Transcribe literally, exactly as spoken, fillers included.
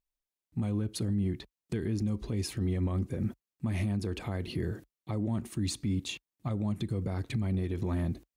My lips are mute. There is no place for me among them. My hands are tied here. I want free speech. I want to go back to my native land.